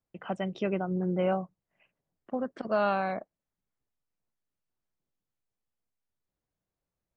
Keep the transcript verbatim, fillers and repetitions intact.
가장 기억에 남는데요. 포르투갈